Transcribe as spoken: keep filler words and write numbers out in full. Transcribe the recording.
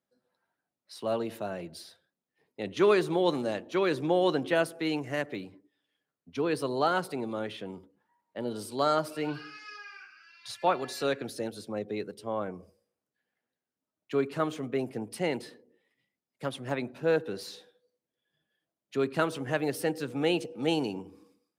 slowly fades. Now, joy is more than that. Joy is more than just being happy. Joy is a lasting emotion, and it is lasting despite what circumstances may be at the time. Joy comes from being content. It comes from having purpose. Joy comes from having a sense of meaning.